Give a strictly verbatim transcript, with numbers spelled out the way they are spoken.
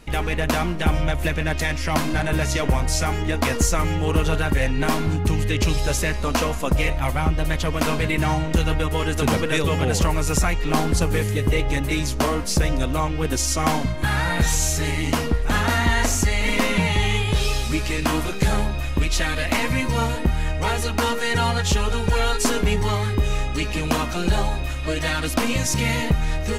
Down with a dum-dum and flipping a tantrum. None unless you want some, you get some. Models of the venom. Tuesday troops the set, don't you forget. Around the metro and already known. To the billboard is the weapon that's global, as strong as a cyclone. So if you're digging these words, sing along with the song. I sing, I sing. We can overcome, reach out to everyone. Rise above it all and show the world to be one. We can walk alone without us being scared. Through